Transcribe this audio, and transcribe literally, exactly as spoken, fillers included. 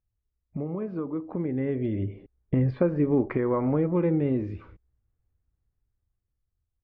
Mu mwezi ogw'ekkumi n'ebiri enswa zibuuka ewammwe e Bulemeezi.